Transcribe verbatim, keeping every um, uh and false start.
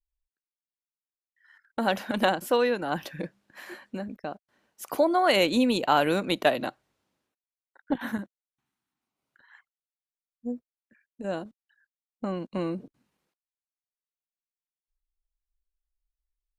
あるな、そういうのある。なんか、この絵意味あるみたいな。うん、うん、うん。